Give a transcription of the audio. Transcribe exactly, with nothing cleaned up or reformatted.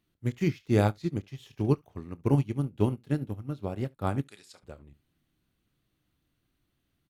مےٚ چھُ اشتیاق زِ مےٚ چھُ سٹور کُھلنہٕ برٛونٛہہ یمن دۄن ترٛین دۄہن منٛز واریاہ کامہِ کٔرتھ سپداونہِ۔